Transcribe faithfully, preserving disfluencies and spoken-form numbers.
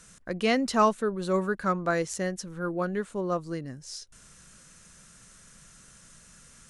Again Telford was overcome by a sense of her wonderful loveliness.